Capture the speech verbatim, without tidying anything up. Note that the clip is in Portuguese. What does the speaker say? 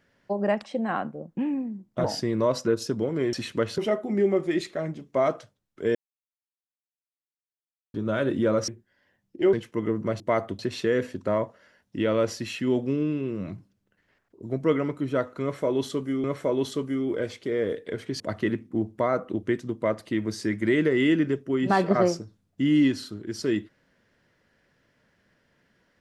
O gratinado. Hum, bom. Assim, nossa, deve ser bom mesmo. Mas eu já comi uma vez carne de pato culinária e ela eu de programa mais pato ser chefe e tal e ela assistiu algum algum programa que o Jacan falou sobre o falou sobre o acho que é eu esqueci aquele o pato o peito do pato que você grelha ele e depois Magret. assa. Isso, isso aí.